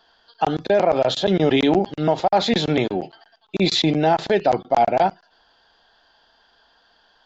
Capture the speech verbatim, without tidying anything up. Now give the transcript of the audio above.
En terra de senyoriu no facis niu, i si n'ha fet el pare...